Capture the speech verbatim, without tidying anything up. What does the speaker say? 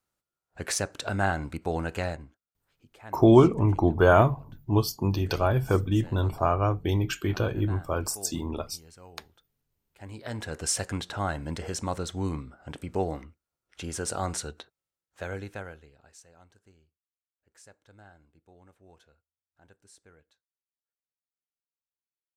Except a man be born again. Kohl und Gaubert mussten die drei verbliebenen Fahrer wenig später ebenfalls ziehen lassen. Can he enter the second time into his mother's womb and be born? Jesus answered, Verily, verily, I say unto thee, except a man be born of water and of the Spirit,